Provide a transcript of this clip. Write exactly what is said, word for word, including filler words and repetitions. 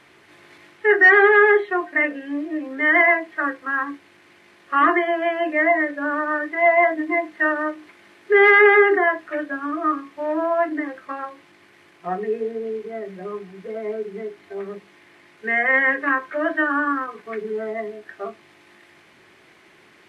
Sofregine csatma, ha még ez az egy megcsap, megadkozom, hogy meghal. Ha még ez az egy megcsap, megadkozom, hogy meghal.